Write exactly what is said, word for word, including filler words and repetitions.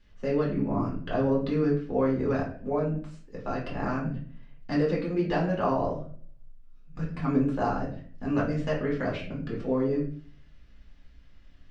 Say what you want. I will do it for you at once if I can, and if it can be done at all. But come inside and let me set refreshment before you.